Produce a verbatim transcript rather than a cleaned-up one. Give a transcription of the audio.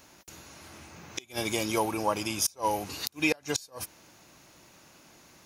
taking it again, you wouldn't know what it is. So do the address of